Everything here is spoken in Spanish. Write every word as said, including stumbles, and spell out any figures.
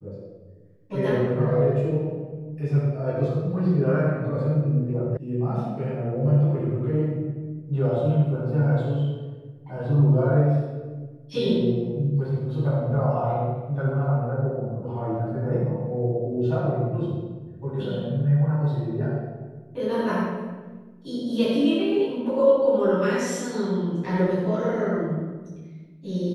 que bueno, haber Totalmente. hecho esa, haber cosas muy similares a las que nosotros hacemos en Inglaterra y demás, pues en algún momento, pues yo creo que llevar sus influencias a esos, a esos lugares, Sí, eh, pues incluso también trabajar de alguna manera con los habitantes de ahí, ¿no? O, o usarlo incluso, porque sí, también es una posibilidad. es verdad. Y, y aquí viene un poco como lo más, mm, a lo mejor,